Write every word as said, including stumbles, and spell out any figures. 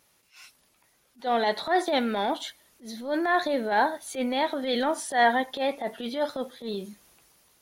Dans la troisième manche, Zvonareva s'énerve et lance sa raquette à plusieurs reprises.